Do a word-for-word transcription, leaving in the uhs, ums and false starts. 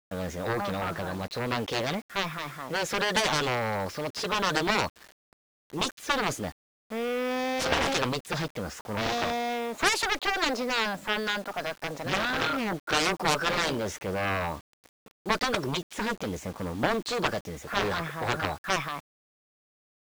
ですね、大きなお墓が、まあ、長男系がね。はいはいはい。で、それで、あのー、その千葉のでも、みっつありますね。へー。千葉がみっつ入ってます、このお墓。へー。最初が長男、次男、三男とかだったんじゃないかな。なんかよくわからないんですけど、まあ、とにかくみっつ入ってるんですね、この門中墓って言うんですよ、こういうお墓は。はいはい。